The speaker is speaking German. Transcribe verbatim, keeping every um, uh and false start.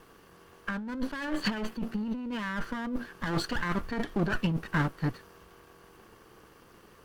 Andernfalls heißt die Bilinearform ausgeartet oder entartet.